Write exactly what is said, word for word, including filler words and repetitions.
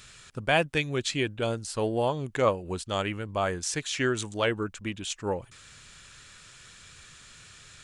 The bad thing which he had done so long ago was not even by his six years of labor to be destroyed.